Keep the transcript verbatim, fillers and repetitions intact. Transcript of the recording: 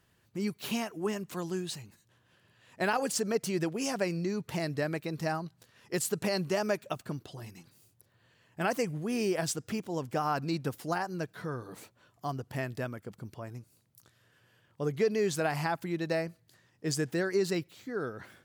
I mean, you can't win for losing. And I would submit to you that we have a new pandemic in town. It's the pandemic of complaining. And I think we, as the people of God, need to flatten the curve on the pandemic of complaining. Well, the good news that I have for you today is that there is a cure